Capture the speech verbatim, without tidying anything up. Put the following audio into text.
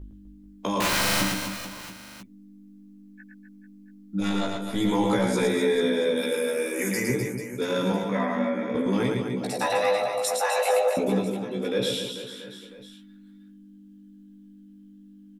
اه ده في موقع زي يوديمي، ده موقع اونلاين بتتعلم عليه كورسات عالية ببلاش.